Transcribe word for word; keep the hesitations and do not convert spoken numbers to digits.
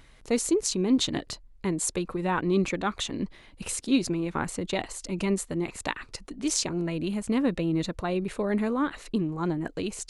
Though since you mention it, and speak without an introduction, excuse me if I suggest, against the next act, that this young lady has never been at a play before in her life, in London at least.